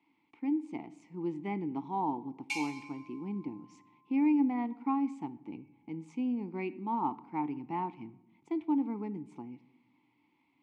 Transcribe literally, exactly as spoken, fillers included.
Princess, who was then in the hall with the four and twenty windows, hearing a man cry something, and seeing a great mob crowding about him, sent one of her women slaves.